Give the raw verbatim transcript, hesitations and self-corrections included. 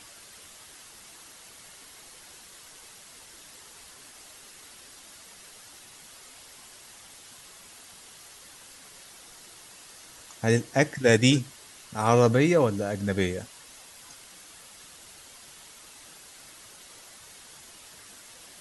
هل الأكلة دي عربية ولا أجنبية؟